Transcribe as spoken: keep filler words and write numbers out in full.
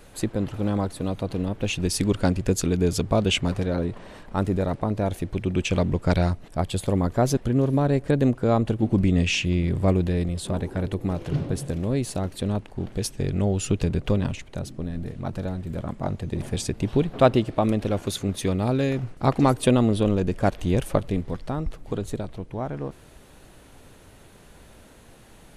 Pentru că noi am acționat toată noaptea și desigur cantitățile de zăpadă și materiale antiderapante ar fi putut duce la blocarea acestor macaze. Prin urmare, credem că am trecut cu bine și valul de ninsoare care tocmai a trecut peste noi. S-a acționat cu peste nouă sute de tone, aș putea spune, de materiale antiderapante de diverse tipuri. Toate echipamentele au fost funcționale. Acum acționăm în zonele de cartier, foarte important, curățirea trotuarelor.